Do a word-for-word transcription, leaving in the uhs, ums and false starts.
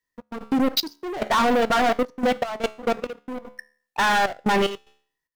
ভর্তি হচ্ছে স্কুলে, তাহলে এবার হয়তো স্কুলের টয়লেট গুলোকে একটু মানে